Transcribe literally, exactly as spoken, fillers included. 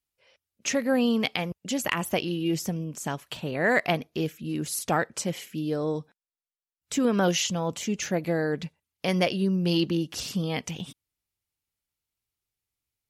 triggering, and just ask that you use some self-care. And if you start to feel too emotional, too triggered, and that you maybe can't